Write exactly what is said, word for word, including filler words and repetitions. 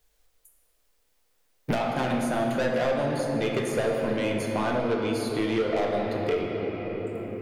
Not counting soundtrack albums, Naked Self remains final released studio album to date.